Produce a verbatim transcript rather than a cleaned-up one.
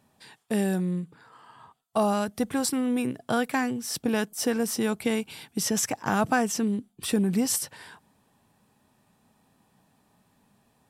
Øhm, og det blev sådan min adgangsbillet til at sige, okay, hvis jeg skal arbejde som journalist,